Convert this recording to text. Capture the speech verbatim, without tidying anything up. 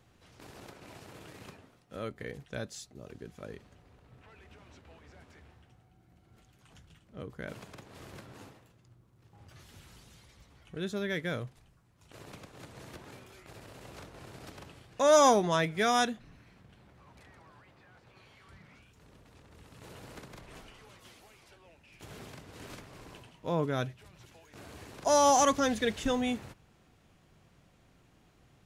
Okay, that's not a good fight. Oh crap. Where'd this other guy go? Oh my god! Oh god. Oh, auto climb is gonna kill me.